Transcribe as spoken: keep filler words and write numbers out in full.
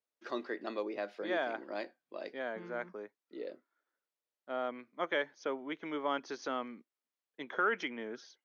concrete number we have for anything, yeah. right? Like, yeah, exactly. Yeah. Um, okay, so we can move on to some encouraging news.